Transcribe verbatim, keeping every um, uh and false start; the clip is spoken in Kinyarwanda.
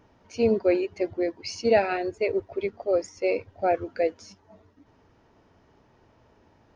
T ngo yiteguye gushyira hanze ukuri kose kwa Rugagi.